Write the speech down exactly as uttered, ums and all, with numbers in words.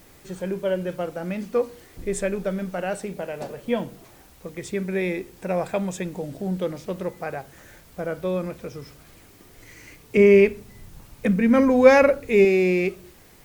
de salud para el departamento es salud también para A S E y para la región, porque siempre trabajamos en conjunto nosotros para, para todos nuestros usuarios. Eh, en primer lugar, eh,